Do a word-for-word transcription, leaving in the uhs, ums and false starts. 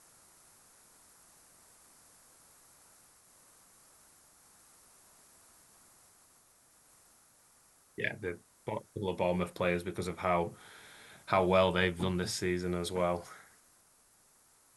Yeah, the couple of Bournemouth players because of how how well they've done this season as well.